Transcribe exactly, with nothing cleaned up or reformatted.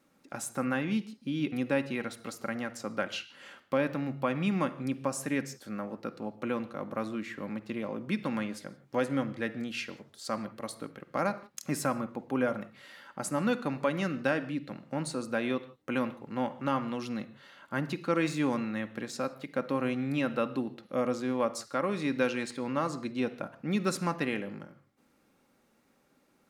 остановить и не дать ей распространяться дальше. Поэтому помимо непосредственно вот этого пленкообразующего материала битума, если возьмем для днища вот самый простой препарат и самый популярный, основной компонент, да, битум, он создает пленку, но нам нужны антикоррозионные присадки, которые не дадут развиваться коррозии, даже если у нас где-то не досмотрели мы